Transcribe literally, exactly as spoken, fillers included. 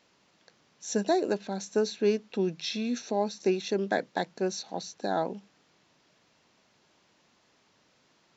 select the fastest way to G four Station Backpackers Hostel